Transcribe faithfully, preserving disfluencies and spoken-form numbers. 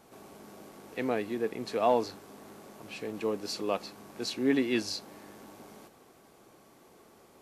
Emma, you that into owls, I'm sure enjoyed this a lot. This really is